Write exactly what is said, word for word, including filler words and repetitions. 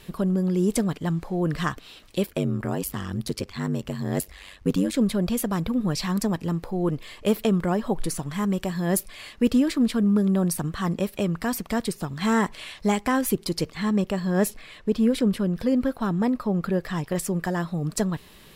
คนเมืองลี้จังหวัดลำพูนค่ะ เอฟ เอ็ม หนึ่งศูนย์สามจุดเจ็ดห้า เมกะเฮิรตซ์วิทยุชุมชนเทศบาลทุ่งหัวช้างจังหวัดลำพูน เอฟ เอ็ม หนึ่งศูนย์หกจุดสองห้า เมกะเฮิรตซ์วิทยุชุมชนเมืองนนท์สัมพันธ์ เอฟ เอ็ม เก้าสิบเก้าจุดสองห้า และ เก้าสิบจุดเจ็ดห้า เมกะเฮิรตซ์วิทยุชุมชนคลื่นเพื่อความมั่นคงเครือข่ายกระทรวงกลาโหมจังหวัด